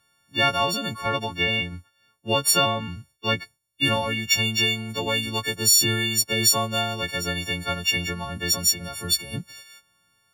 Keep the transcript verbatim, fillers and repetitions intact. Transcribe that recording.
yeah, that was an incredible game. What's, um, like, you know, are you changing the way you look at this series based on that? Like, has anything kind of changed your mind based on seeing that first game?